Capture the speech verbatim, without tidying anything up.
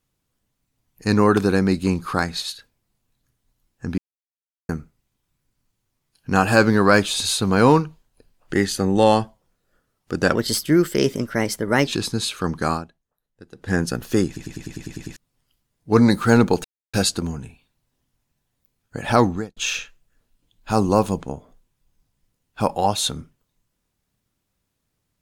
in order that I may gain Christ and be Him, not having a righteousness of my own based on law, but that which is through faith in Christ, the righteousness from God that depends on faith. What an incredible t- testimony, right? How rich, how lovable, how awesome.